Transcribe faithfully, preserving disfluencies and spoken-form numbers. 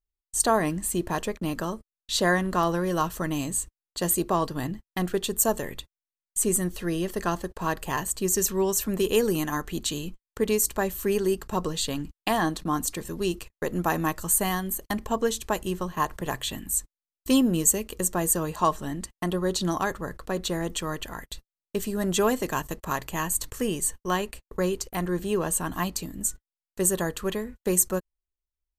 Starring C. Patrick Nagel, Sharon Gollery-LaFournaise, Jesse Baldwin, and Richard Southard. Season three of the Gothic Podcast uses rules from the Alien R P G, produced by Free League Publishing, and Monster of the Week, written by Michael Sands and published by Evil Hat Productions. Theme music is by Zoe Hovland, and original artwork by Jared George Art. If you enjoy the Gothic Podcast, please like, rate, and review us on iTunes. Visit our Twitter, Facebook,